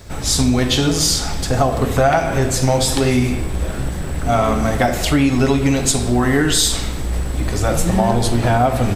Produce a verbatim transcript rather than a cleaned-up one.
some witches to help with that. It's mostly, um, I got three little units of warriors because that's the models we have. And